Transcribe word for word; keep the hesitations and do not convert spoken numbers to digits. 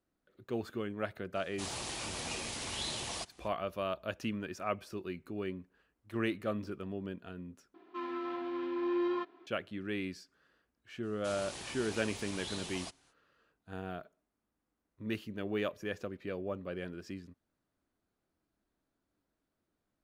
goal-scoring record that is. It's part of a, a team that is absolutely going great guns at the moment, and Jacques Uri's sure, uh, sure as anything they're going to be uh, making their way up to the S W P L one by the end of the season.